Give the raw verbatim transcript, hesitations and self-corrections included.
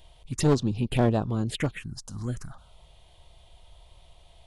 He tells me he carried out my instructions to the letter.